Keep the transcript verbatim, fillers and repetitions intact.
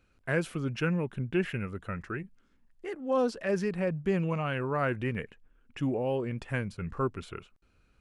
As for the general condition of the country, it was as it had been when I arrived in it, to all intents and purposes.